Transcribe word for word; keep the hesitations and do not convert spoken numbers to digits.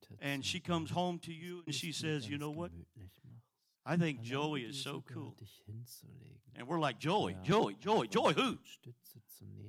And she comes home to you and she says, you know what? I think Joey is so cool. And we're like, Joey, Joey, Joey, Joey who?